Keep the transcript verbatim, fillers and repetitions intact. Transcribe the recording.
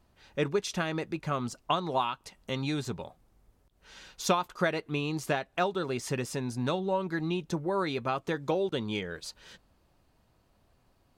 at which time it becomes unlocked and usable. Soft credit means that elderly citizens no longer need to worry about their golden years.